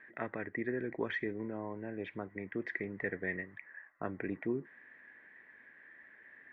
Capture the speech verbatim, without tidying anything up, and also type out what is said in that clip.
A partir de l'equació d'una ona les magnituds que intervenen, amplitud